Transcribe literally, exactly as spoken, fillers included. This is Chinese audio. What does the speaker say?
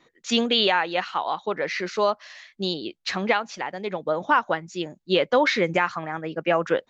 经历啊也好啊，或者是说你成长起来的那种文化环境，也都是人家衡量的一个标准。